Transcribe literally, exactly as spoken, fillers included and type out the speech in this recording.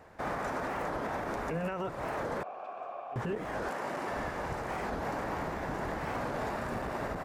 And another. Okay.